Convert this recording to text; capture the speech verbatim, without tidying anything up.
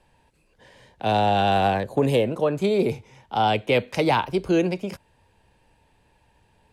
เอ่อคุณเห็นคนที่เอ่อเก็บขยะที่พื้นที่